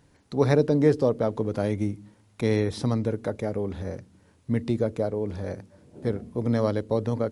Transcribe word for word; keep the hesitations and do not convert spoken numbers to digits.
तो वो हैरत अंगेज़ तौर पे आपको बताएगी कि समंदर का क्या रोल है, मिट्टी का क्या रोल है, फिर उगने वाले पौधों का